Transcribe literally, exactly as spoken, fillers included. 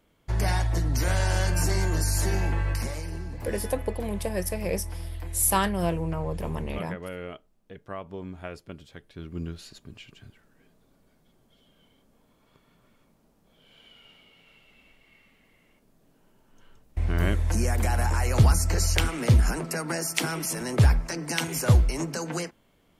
Pero eso tampoco muchas veces es sano de alguna u otra manera. Okay, but, uh, a problem has been detected. Windows suspension. Alright. Yeah, I got a ayahuasca shaman, Hunter S. Thompson, and Doctor Gonzo in the whip.